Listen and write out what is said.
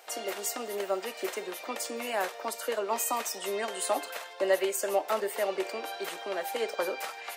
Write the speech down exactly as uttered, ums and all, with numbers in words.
La mission de deux mille vingt-deux qui était de continuer à construire l'enceinte du mur du centre. Il y en avait seulement un de fait en béton et du coup on a fait les trois autres.